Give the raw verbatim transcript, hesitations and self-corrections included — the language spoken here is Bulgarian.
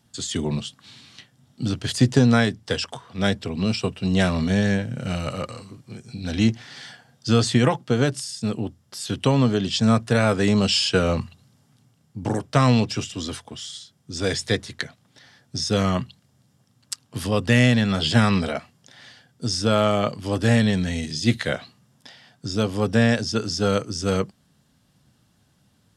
със сигурност. За певците е най-тежко, най-трудно, защото нямаме, а, а, нали, за да си рок певец от световна величина трябва да имаш а, брутално чувство за вкус, за естетика, за владеене на жанра, за владеене на езика, за, владе... за, за, за